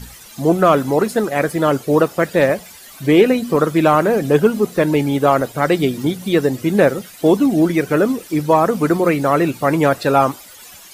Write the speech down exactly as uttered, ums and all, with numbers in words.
முன்னாள் மொரிசன் அரசினால் போடப்பட்ட வேலை தொடர்பிலான நெகிழ்வுத்தன்மை மீதான தடையை நீக்கியதன் பின்னர் பொது ஊழியர்களும் இவ்வாறு விடுமுறை நாளில் பணியாற்றலாம்.